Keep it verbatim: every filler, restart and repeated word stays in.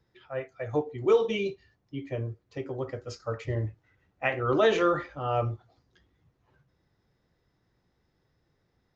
I, I hope you will be. You can take a look at this cartoon at your leisure. Um,